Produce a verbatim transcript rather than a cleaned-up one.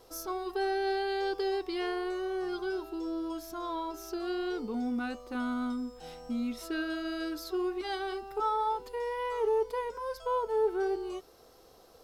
son verre de bière rousse en ce bon matin. Il se souvient quand il était mousse pour devenir